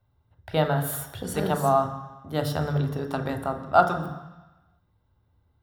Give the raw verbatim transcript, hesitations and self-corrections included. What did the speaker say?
P M S. Precis. Det kan vara, jag känner mig lite utarbetad. Att